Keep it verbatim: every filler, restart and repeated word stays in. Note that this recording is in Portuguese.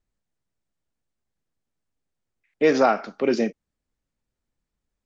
Exato. Por exemplo,